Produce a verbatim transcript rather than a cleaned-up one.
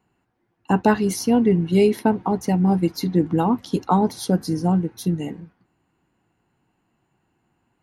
Apparition d'une vieille femme entièrement vêtue de blanc qui entre soi-disant le tunnel.